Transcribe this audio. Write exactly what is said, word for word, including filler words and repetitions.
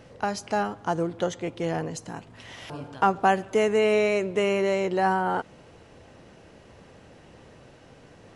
hasta adultos que quieran estar. Aparte de, de la